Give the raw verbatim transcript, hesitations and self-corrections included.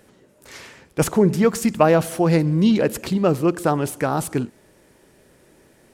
Das Kohlendioxid war ja vorher nie als klimawirksames Gas